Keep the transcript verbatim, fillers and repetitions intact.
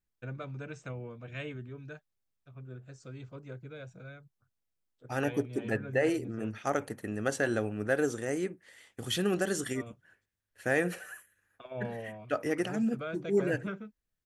سلام بقى المدرس لو غايب اليوم ده، تاخد الحصة دي فاضية كده، يا سلام. انا يعني كنت هيعملوا لك بقى بتضايق من هزار. حركة ان مثلا لو المدرس غايب يخش لنا مدرس غيره. اه. فاهم؟ اه. لا يا جدعان، بص ما بقى انت تسيبونا. الكلام.